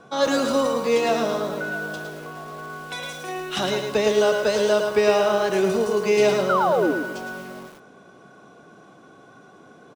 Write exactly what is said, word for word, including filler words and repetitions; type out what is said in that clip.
हो गया हाय पहला पहला प्यार हो गया।